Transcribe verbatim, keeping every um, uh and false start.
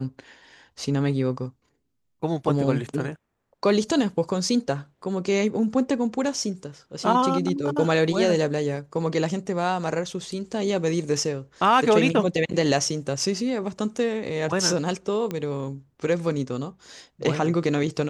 si no me equivoco. Como un puente Como con un, un- listones. con listones, pues con cintas. Como que hay un puente con puras cintas, así Ah, chiquitito, como a la orilla de bueno. la playa. Como que la gente va a amarrar sus cintas y a pedir deseos. Ah, De qué hecho, ahí bonito. mismo te venden las cintas. Sí, sí, es bastante eh, Buena, artesanal todo, pero, pero es bonito, ¿no? Es bueno. algo que no he visto en